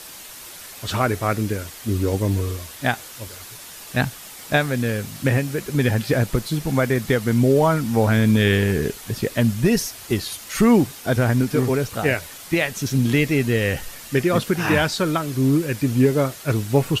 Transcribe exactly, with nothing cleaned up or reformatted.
Og så har det bare den der New Yorker-måde ja. at være på. Ja. Ja, men, øh, men, han, men han, på et tidspunkt var det der ved moren, hvor han øh, siger, and this is true. Altså han er nødt til at understrege. Ja. Det er altid sådan lidt et... Øh, men det er også fordi, det er så langt ude, at det virker... Altså, hvorfor